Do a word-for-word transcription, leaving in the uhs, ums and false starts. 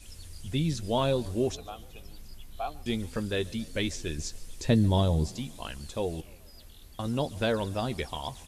These wild water mountains, bounding from their deep bases, ten miles deep I'm told, are not there on thy behalf.